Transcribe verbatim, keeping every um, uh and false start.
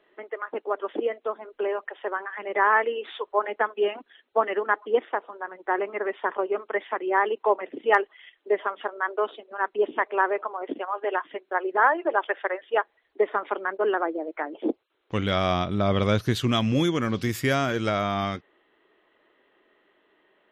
más de cuatrocientos empleos que se van a generar y supone también poner una pieza fundamental en el desarrollo empresarial y comercial de San Fernando, siendo una pieza clave, como decíamos, de la centralidad y de la referencia de San Fernando en la Bahía de Cádiz. Pues la, la verdad es que es una muy buena noticia la